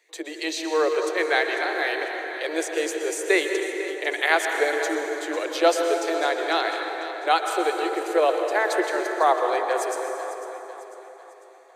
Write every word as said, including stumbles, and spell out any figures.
to the issuer of the ten ninety-nine, in this case the state, and ask them to, to adjust the ten ninety-nine, not so that you can fill out the tax returns properly necessarily.